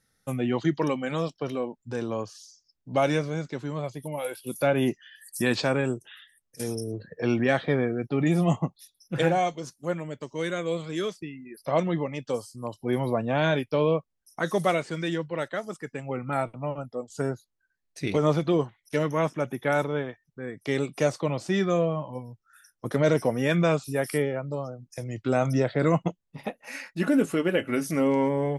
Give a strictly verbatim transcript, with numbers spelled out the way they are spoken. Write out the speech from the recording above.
donde yo fui por lo menos, pues lo de los varias veces que fuimos así como a disfrutar y, y a echar el, el, el viaje de, de turismo, era pues bueno, me tocó ir a dos ríos y estaban muy bonitos, nos pudimos bañar y todo, a comparación de yo por acá, pues que tengo el mar, ¿no? Entonces, sí. Pues no sé tú, ¿qué me puedas platicar de, de qué, qué has conocido o, o qué me recomiendas ya que ando en, en mi plan viajero? Yo cuando fui a Veracruz no,